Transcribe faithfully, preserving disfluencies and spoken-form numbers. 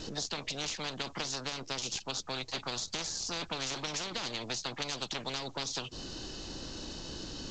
wystąpiliśmy do prezydenta Rzeczypospolitej Polskiej z, powiedziałbym, żądaniem wystąpienia do Trybunału Konstytucyjnego